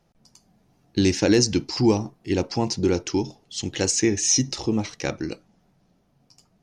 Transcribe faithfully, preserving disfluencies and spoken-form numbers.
Les falaises de Ploua et la pointe de la Tour sont classées sites remarquables.